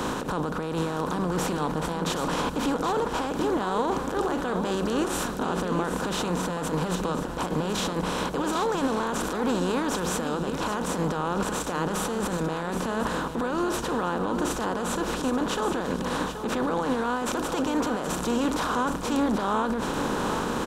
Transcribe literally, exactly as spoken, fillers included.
Public Radio. I'm Lucy Nalpathanchel. If you own a pet, you know, they're like our babies. Author Mark Cushing says in his book, Pet Nation, it was only in the last thirty years or so that cats and dogs' statuses in America rose to rival the status of human children. If you're rolling your eyes, let's dig into this. Do you talk to your dog or